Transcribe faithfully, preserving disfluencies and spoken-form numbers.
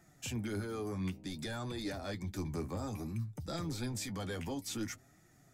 gehören, die gerne ihr Eigentum bewahren, dann sind sie bei der Wurzel